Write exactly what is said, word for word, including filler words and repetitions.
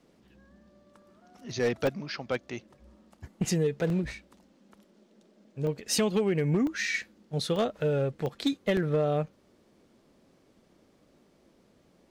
J'avais pas de mouche empaquetée. Tu n'avais pas de mouche. Donc, si on trouve une mouche, on saura euh, pour qui elle va.